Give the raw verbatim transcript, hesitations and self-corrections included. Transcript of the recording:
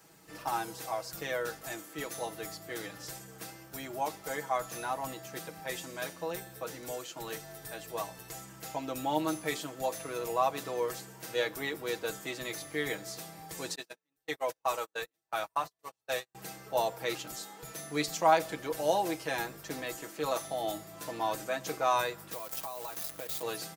Times are scared and fearful of the experience. We work very hard to not only treat the patient medically, but emotionally as well. From the moment patients walk through the lobby doors, they agree with the dizzying experience, which is an integral part of the entire hospital stay for our patients. We strive to do all we can to make you feel at home, from our adventure guide to our child life specialist